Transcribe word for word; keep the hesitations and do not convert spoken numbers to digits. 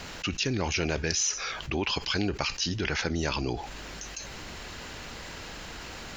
soutiennent leur jeune abbesse, d'autres prennent le parti de la famille Arnaud.